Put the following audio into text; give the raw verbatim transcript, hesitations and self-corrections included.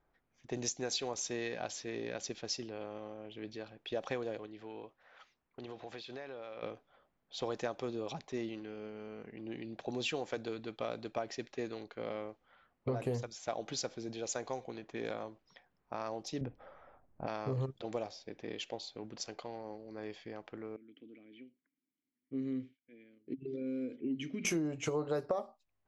C'était une destination assez, assez, assez facile, euh, je vais dire. Et puis après, ouais, au niveau, au niveau professionnel, euh, ça aurait été un peu de rater une, une, une promotion en fait, de, de pas, de pas accepter. Donc euh, voilà, ça, Ok. ça- en plus, ça faisait déjà cinq ans qu'on était euh, à Antibes. Euh, Mhm. donc voilà, c'était, je pense, au bout de cinq ans, on avait fait un peu le, le tour de la région. Mhm. Et, euh, Et, euh, et du coup, tu, tu regrettes pas?